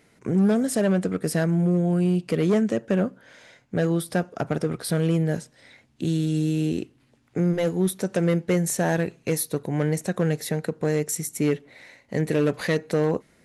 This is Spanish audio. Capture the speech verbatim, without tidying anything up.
No necesariamente porque sea muy creyente, pero me gusta, aparte porque son lindas. Y me gusta también pensar esto, como en esta conexión que puede existir entre el objeto